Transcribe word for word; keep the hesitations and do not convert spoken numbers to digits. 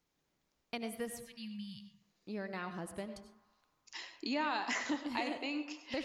And is this when you meet your now husband? Yeah, I think